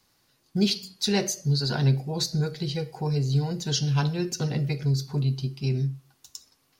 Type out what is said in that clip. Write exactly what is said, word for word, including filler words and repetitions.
Nicht zuletzt muss es eine größtmögliche Kohäsion zwischen Handels- und Entwicklungspolitik geben.